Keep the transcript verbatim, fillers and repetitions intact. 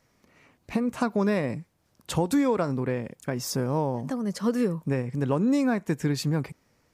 펜타곤의 저도요라는 노래가 있어요. 펜타곤의 저도요. 네, 근데 러닝할 때 들으시면